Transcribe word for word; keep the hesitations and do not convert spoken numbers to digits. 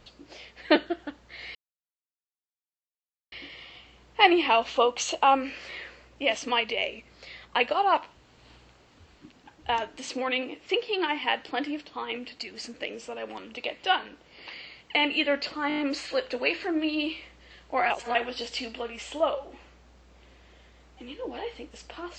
Anyhow, folks, um, yes, my day. I got up uh, this morning thinking I had plenty of time to do some things that I wanted to get done. And either time slipped away from me, or else I was just too bloody slow. And you know what? I think this past